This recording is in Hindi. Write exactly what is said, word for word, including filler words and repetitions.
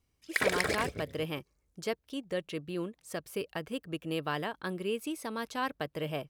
समाचार पत्र हैं, जबकि द ट्रिब्यून सबसे अधिक बिकने वाला अंग्रेज़ी समाचार पत्र है।